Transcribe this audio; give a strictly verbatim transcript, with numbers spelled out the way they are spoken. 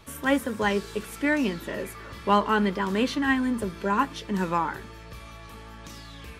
slice-of-life experiences while on the Dalmatian islands of Brač and Hvar.